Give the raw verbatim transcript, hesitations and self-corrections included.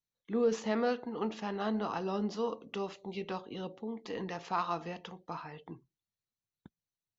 Lewis Hamilton und Fernando Alonso durften jedoch ihre Punkte in der Fahrerwertung behalten.